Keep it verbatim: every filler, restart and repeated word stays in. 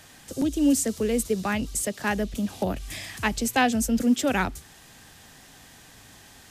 ultimul săculeț de bani să cadă prin hor. Acesta a ajuns într-un ciorap